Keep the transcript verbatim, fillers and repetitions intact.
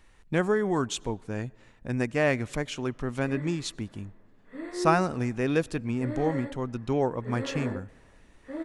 Never a word spoke they, and the gag effectually prevented me speaking. Silently they lifted me and bore me toward the door of my chamber.